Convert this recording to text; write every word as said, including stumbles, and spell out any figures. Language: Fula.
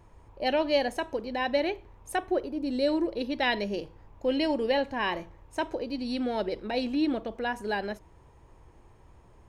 e rogere sappo ɗiɗaɓere sappo e ɗiɗi lewru e hitande he ko lewru weltare sappo e ɗiɗi yimoɓe mbay limo to place de la nation